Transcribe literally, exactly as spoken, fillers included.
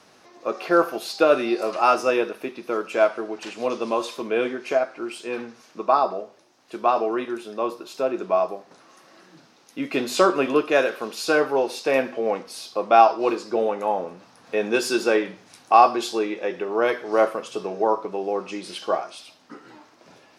a careful study of Isaiah, the fifty-third chapter, which is one of the most familiar chapters in the Bible to Bible readers and those that study the Bible, you can certainly look at it from several standpoints about what is going on. And this is a obviously a direct reference to the work of the Lord Jesus Christ.